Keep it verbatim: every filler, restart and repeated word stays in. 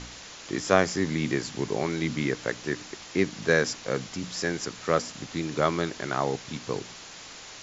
Decisive leaders would only be effective if there's a deep sense of trust between government and our people.